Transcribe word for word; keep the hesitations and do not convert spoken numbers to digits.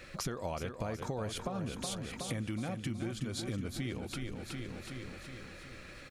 their audit by correspondence and do not do business in the field.